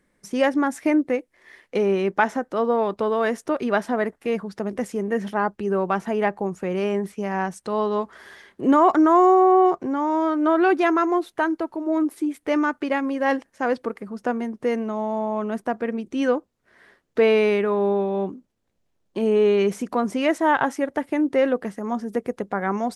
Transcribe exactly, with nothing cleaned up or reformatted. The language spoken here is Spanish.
sigas más gente, eh, pasa todo, todo esto y vas a ver que justamente asciendes rápido, vas a ir a conferencias, todo. No, no, no, no lo llamamos tanto como un sistema piramidal, ¿sabes? Porque justamente no, no está permitido, pero eh, si consigues a, a cierta gente, lo que hacemos es de que te pagamos